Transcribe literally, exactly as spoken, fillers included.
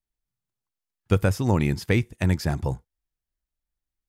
The Thessalonians' Faith and Example.